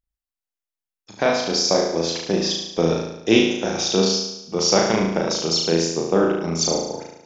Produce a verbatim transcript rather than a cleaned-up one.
The fastest cyclist faced the eighth fastest, the second fastest faced the third, and so forth.